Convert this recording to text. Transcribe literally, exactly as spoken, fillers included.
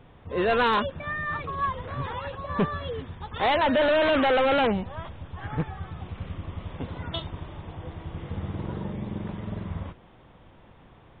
Isa na. Ayan na, dalawa lang, dalawa lang.